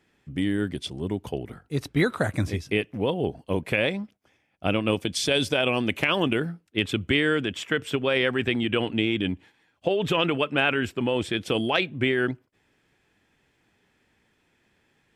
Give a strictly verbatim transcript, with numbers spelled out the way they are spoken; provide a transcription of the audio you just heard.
beer gets a little colder. It's beer cracking season. It, it whoa, okay. I don't know if it says that on the calendar. It's a beer that strips away everything you don't need and holds on to what matters the most. It's a light beer.